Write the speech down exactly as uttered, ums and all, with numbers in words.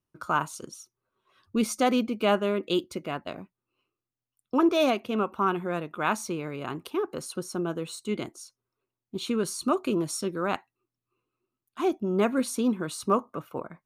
classes. We studied together and ate together. One day I came upon her at a grassy area on campus with some other students, and she was smoking a cigarette. I had never seen her smoke before.